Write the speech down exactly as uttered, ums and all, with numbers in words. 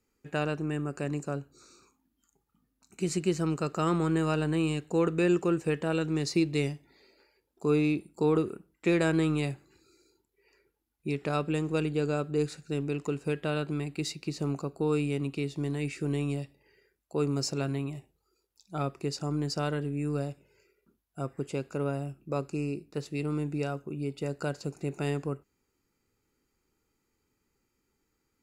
हालत में मैकेनिकल किसी किस्म का काम होने वाला नहीं है। कोड बिल्कुल फिट हालत में सीधे हैं, कोई कोड टेढ़ा नहीं है। ये टॉप लिंक वाली जगह आप देख सकते हैं बिल्कुल फिट हालत में, किसी किस्म का कोई यानी कि इसमें ना इशू नहीं है, कोई मसला नहीं है। आपके सामने सारा रिव्यू है, आपको चेक करवाया। बाकी तस्वीरों में भी आप ये चेक कर सकते हैं पैप और